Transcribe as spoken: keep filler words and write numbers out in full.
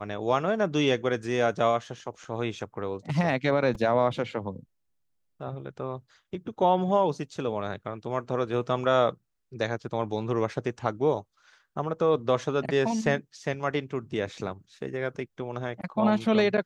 মানে one way না দুই, একবারে যে যাওয়া আসা সব সহ হিসাব করে বলতেছো? হ্যাঁ, একেবারে যাওয়া আসা সহ। তাহলে তো একটু কম হওয়া উচিত ছিল মনে হয়, কারণ তোমার ধরো যেহেতু আমরা দেখা যাচ্ছে তোমার বন্ধুর বাসাতেই থাকবো, আমরা তো দশ হাজার দিয়ে এখন সেন্ট সেন্ট মার্টিন ট্যুর দিয়ে আসলাম, সেই জায়গাতে একটু মনে হয় এখন কম আসলে টম। এটা